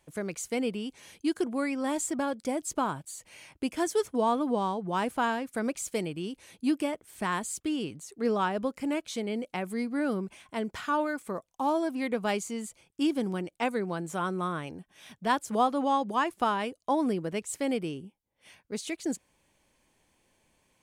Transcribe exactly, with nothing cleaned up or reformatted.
From Xfinity, you could worry less about dead spots. Because with wall-to-wall Wi-Fi from Xfinity, you get fast speeds, reliable connection in every room, and power for all of your devices, even when everyone's online. That's wall-to-wall Wi-Fi only with Xfinity. Restrictions